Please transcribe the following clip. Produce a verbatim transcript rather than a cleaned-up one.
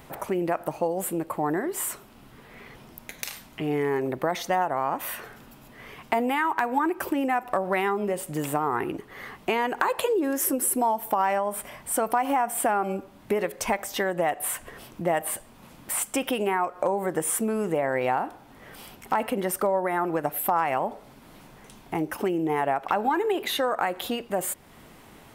Cleaned up the holes in the corners and brush that off. And now I want to clean up around this design. And I can use some small files, so if I have some bit of texture that's, that's sticking out over the smooth area, I can just go around with a file and clean that up. I want to make sure I keep this